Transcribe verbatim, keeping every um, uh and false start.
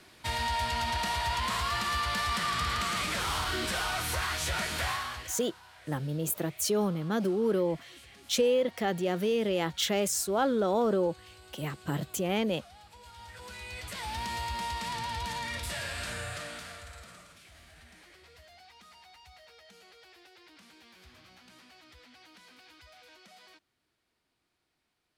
Sì, l'amministrazione Maduro cerca di avere accesso all'oro che appartiene